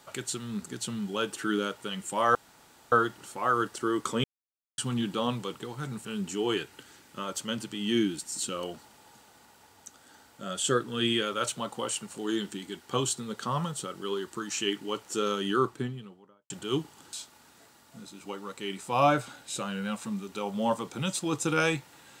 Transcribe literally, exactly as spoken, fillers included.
Get some get some lead through that thing. Fire it, fire it through. Clean it when you're done, but go ahead and enjoy it. Uh, it's meant to be used. So uh, certainly uh, that's my question for you. If you could post in the comments, I'd really appreciate what uh, your opinion of what I should do. This is White Rock eighty-five signing out from the Delmarva Peninsula today.